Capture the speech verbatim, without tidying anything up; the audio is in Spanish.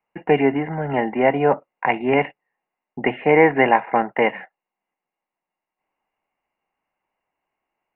El periodismo en el diario Ayer de Jerez de la Frontera.